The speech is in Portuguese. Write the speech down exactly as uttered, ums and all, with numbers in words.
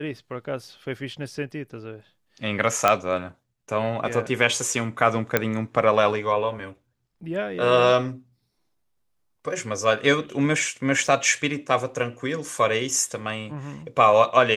isso, por acaso. Foi fixe nesse sentido, estás a ver? É engraçado, olha. Então, yeah. então tiveste assim um bocado, um bocadinho um paralelo igual ao meu. Yeah, yeah, um, yeah. Pois, mas olha, eu, o meu, o meu estado de espírito estava tranquilo, fora isso também. Uhum. Epá, olha,